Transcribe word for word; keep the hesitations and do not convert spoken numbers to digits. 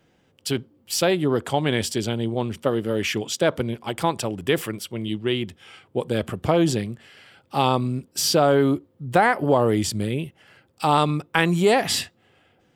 to say you're a communist is only one very, very short step, and I can't tell the difference when you read what they're proposing. Um, so that worries me. Um, and yet,